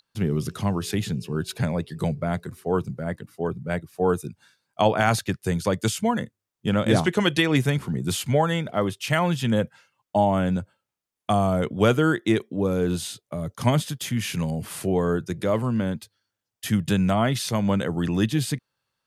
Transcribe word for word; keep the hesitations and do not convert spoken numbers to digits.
me, it was the conversations where it's kind of like you're going back and forth and back and forth and back and forth. And I'll ask it things like this morning, you know, yeah. it's become a daily thing for me. This morning, I was challenging it on uh, whether it was uh, constitutional for the government to deny someone a religious